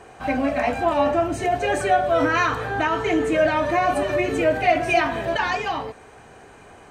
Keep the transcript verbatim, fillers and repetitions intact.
电话改破，通烧少烧无效，楼顶烧楼骹，厝边烧隔壁，哪有？